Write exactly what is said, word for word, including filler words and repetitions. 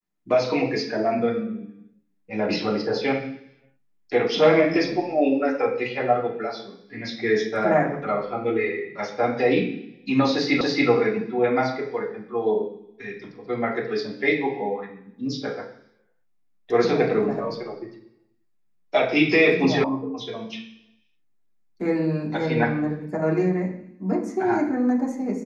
vas como que escalando en, en la visualización. Pero pues, obviamente es como una estrategia a largo plazo. Tienes que estar claro. trabajándole bastante ahí. Y no sé si, no sé si lo reditúe más que, por ejemplo, eh, tu propio marketplace en Facebook o en Instagram. Por eso te preguntaba hace ratito. ¿A ti te funciona o no te funciona mucho? El, Al el final. Mercado Libre, bueno, sí, Ajá. realmente así es.